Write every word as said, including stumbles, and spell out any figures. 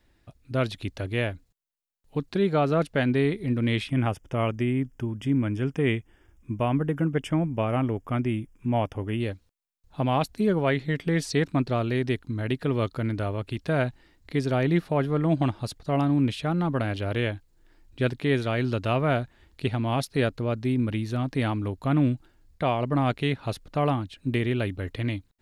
दर्ज किया गया है। उत्तरी गाज़ा च पैंदे इंडोनेशियन हस्पताल की दूजी मंजिल ते बंब डिग्गण पिछों बारह लोगों की मौत हो गई है। हमास की अगवाई हेठले सेहत मंत्रालय के एक मैਡੀਕਲ वर्कर ने दावा किया है कि इजरायली फौज वालों हुण हस्पतालों को निशाना बनाया जा रहा है, जबकि इजराइल का दावा है कि हमास के अतवादी मरीज़ों ते आम लोगों को ढाल बना के हस्पतालों च डेरे लाई बैठे ने।